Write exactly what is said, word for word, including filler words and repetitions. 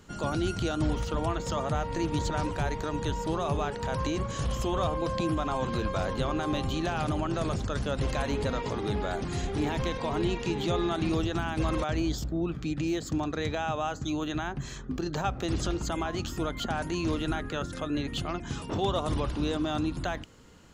कहनी कि अनुश्रवण सहरात्रि विश्राम कार्यक्रम के सोलह वार्ड खातिर सोलह गो टीम बनावल गई बा, जौना में जिला अनुमंडल स्तर के अधिकारी के रखल गई बा। यहाँ के कहनी कि जल नल योजना, आंगनबाड़ी, स्कूल, पीडीएस, मनरेगा, आवास योजना, वृद्धा पेंशन, सामाजिक सुरक्षा आदि योजना के स्थल निरीक्षण हो रहल बटुए में अनिता